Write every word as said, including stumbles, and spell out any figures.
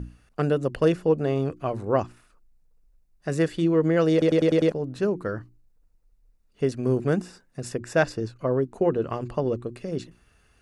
under the playful name of Ruff, as if he were merely a joker. His movements and successes are recorded on public occasion.